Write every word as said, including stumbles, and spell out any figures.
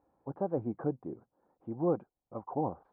Whatever he could do, he would, of course,